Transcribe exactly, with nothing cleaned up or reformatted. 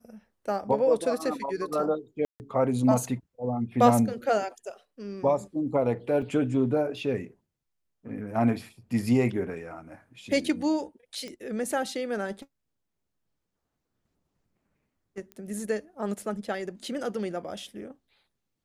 Da, baba Baba da, otorite ha, figürü baba tam. böyle şey, Baskın, karizmatik falan filan, baskın karakter. Hmm. baskın karakter, çocuğu da şey, e, yani diziye göre yani şey. Peki bu çi- mesela şeyi merak ettim. Dizide anlatılan hikayede kimin adımıyla başlıyor?